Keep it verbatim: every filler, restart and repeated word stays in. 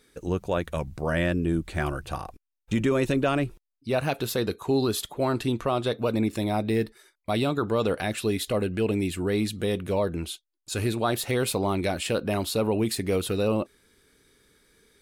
It looked like a brand new countertop. Did you do anything, Donnie? Yeah, I'd have to say the coolest quarantine project wasn't anything I did. My younger brother actually started building these raised bed gardens. So his wife's hair salon got shut down several weeks ago, so they'll